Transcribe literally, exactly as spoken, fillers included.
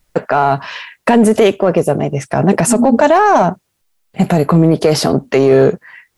とか感じていくわけじゃないですか。なんかそこからやっぱりコミュニケーションっていう